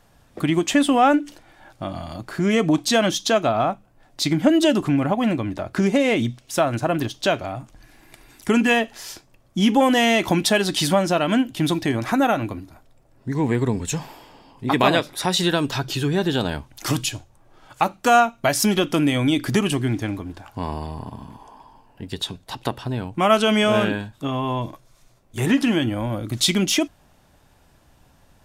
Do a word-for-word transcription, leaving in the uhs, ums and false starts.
그리고 최소한 어, 그에 못지않은 숫자가 지금 현재도 근무를 하고 있는 겁니다. 그 해에 입사한 사람들의 숫자가. 그런데 이번에 검찰에서 기소한 사람은 김성태 의원 하나라는 겁니다. 이거 왜 그런 거죠? 이게 만약 사실이라면 다 기소해야 되잖아요. 그렇죠. 아까 말씀드렸던 내용이 그대로 적용이 되는 겁니다. 아, 이게 참 답답하네요. 말하자면 네. 어, 예를 들면요. 지금 취업